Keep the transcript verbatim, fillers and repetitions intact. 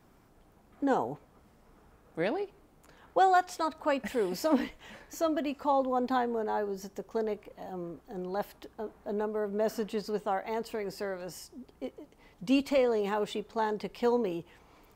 No. Really? Well, that's not quite true. Somebody, somebody called one time when I was at the clinic um, and left a, a number of messages with our answering service it, detailing how she planned to kill me.